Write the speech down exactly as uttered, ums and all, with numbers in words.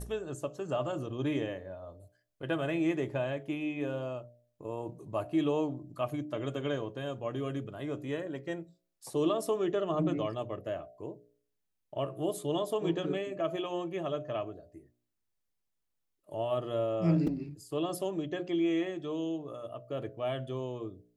इसमें सबसे ज्यादा जरूरी है बेटा, मैंने ये देखा है कि बाकी लोग काफी तगड़े तगड़े होते हैं, बॉडी वॉडी बनाई होती है, लेकिन सोलह सौ मीटर वहां पे दौड़ना पड़ता है आपको, और वो सोलह सौ मीटर में काफी लोगों की हालत खराब हो जाती है। और सोलह सौ मीटर के लिए जो आपका रिक्वायर्ड जो